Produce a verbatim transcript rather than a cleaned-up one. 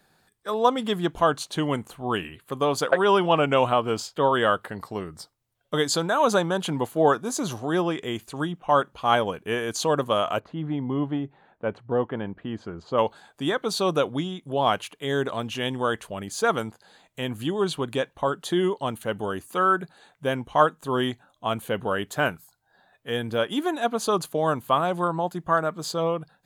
Let me give you parts two and three for those that really want to know how this story arc concludes. Okay, so now, as I mentioned before, this is really a three-part pilot. It's sort of a, a T V movie that's broken in pieces. So the episode that we watched aired on January twenty-seventh, and viewers would get part two on February third, then part three on February tenth. And uh, even episodes four and five were a multi-part episode.